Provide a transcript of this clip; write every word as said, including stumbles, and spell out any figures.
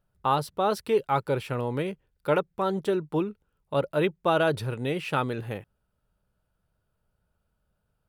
आसपास के आकर्षणों में कडप्पांचल पुल और अरिप्पारा झरने शामिल हैं।